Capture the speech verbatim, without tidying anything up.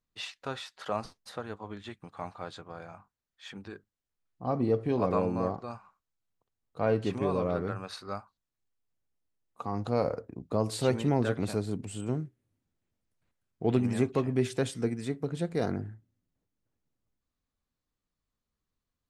Beşiktaş transfer yapabilecek mi kanka acaba ya? Şimdi Abi yapıyorlar valla. adamlarda Gayet kimi yapıyorlar abi. alabilirler mesela? Kanka Galatasaray kim Kimi alacak mesela derken siz- bu sezon? O da bilmiyorum gidecek, bakı ki. Beşiktaş'ta da gidecek bakacak yani.